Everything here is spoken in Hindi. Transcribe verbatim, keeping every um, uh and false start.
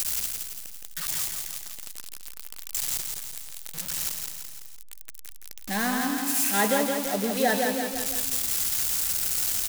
हाँ आ जाओ, अभी भी आ जाओ।